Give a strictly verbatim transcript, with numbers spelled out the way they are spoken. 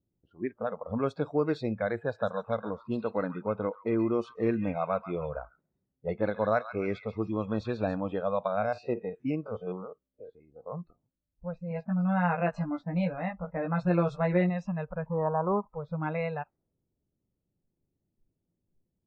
subir, claro. Por ejemplo, este jueves se encarece hasta rozar los ciento cuarenta y cuatro euros el megavatio hora. Y hay que recordar que estos últimos meses la hemos llegado a pagar a setecientos euros, así de pronto. Pues sí, esta menuda racha hemos tenido, ¿eh? Porque además de los vaivenes en el precio de la luz, pues súmale la